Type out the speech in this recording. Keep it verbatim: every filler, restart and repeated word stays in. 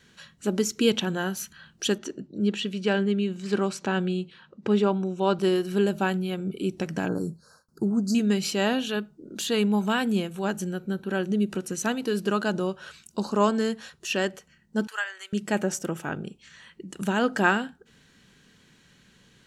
zabezpiecza nas przed nieprzewidzialnymi wzrostami poziomu wody, wylewaniem i tak dalej. Łudzimy się, że przejmowanie władzy nad naturalnymi procesami to jest droga do ochrony przed naturalnymi katastrofami. Walka